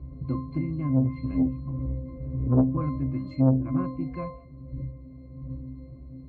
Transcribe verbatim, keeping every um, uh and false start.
doctrina del nacionalismo. Una fuerte tensión dramática